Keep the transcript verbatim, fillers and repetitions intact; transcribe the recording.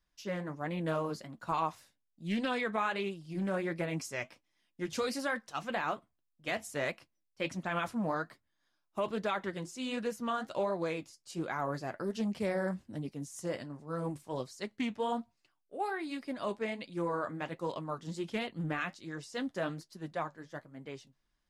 a runny nose, and cough, you know your body, you know you're getting sick. Your choices are tough it out, get sick, take some time out from work, hope the doctor can see you this month, or wait two hours at urgent care, and you can sit in a room full of sick people. Or you can open your medical emergency kit, match your symptoms to the doctor's recommendation.